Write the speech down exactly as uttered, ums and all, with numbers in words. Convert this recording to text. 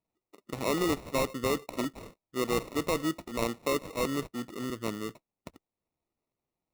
Nach Ende des Zweiten Weltkriegs wurde das Rittergut in ein Volkseigenes Gut umgewandelt.